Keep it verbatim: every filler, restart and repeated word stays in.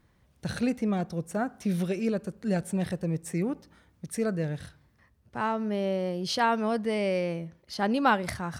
תחליטי מה את רוצה, תבראי לעצמך את המציאות, מציא לדרך. פעם אישה מאוד, שאני מעריכה,